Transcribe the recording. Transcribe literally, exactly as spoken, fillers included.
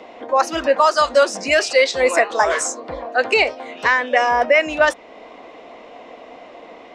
Possible because of those geostationary satellites. Okay, and uh, then you are